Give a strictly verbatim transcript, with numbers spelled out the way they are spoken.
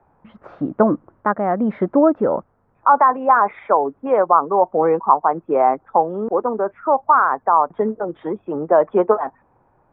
启动大概要历时多久？澳大利亚首届网络红人狂欢节从活动的策划到真正执行的阶段，